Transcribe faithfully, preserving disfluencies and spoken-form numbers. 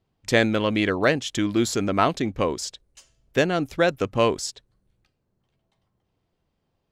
ten millimeter wrench to loosen the mounting post. Then unthread the post.